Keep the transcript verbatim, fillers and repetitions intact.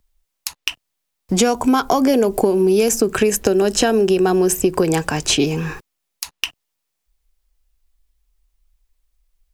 Jok ma ogeno kuom Yesu Kristo nocham ngima mosiko nyaka chieng'.